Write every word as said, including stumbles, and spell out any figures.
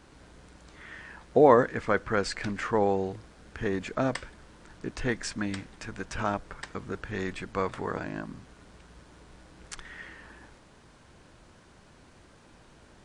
Or if I press Control Page Up, it takes me to the top of the page above where I am.